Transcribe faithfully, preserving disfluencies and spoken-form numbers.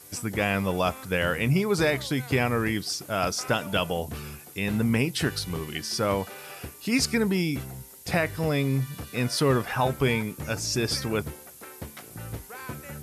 is the guy on the left there, and he was actually Keanu Reeves' uh, stunt double in the Matrix movies. So he's going to be tackling and sort of helping assist with